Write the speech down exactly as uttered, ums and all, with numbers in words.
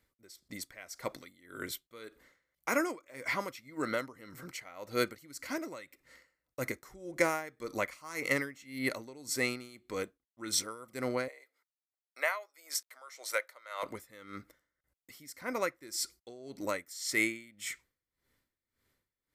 this these past couple of years. But I don't know how much you remember him from childhood, but he was kind of like like a cool guy, but like high energy, a little zany, but reserved in a way. Now these commercials that come out with him, he's kind of like this old, like, sage,